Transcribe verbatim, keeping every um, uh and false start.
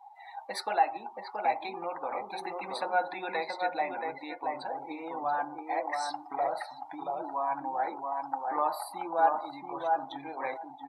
यसको लागि यसको लागि नोट गरौ जस्तै तिमीसँग दुईवटा स्ट्रेट लाइनहरु दिएको हुन्छ a one x plus b one y plus c one is equal to zero